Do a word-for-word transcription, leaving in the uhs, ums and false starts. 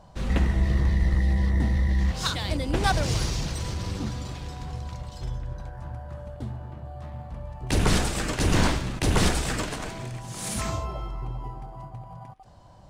And another one.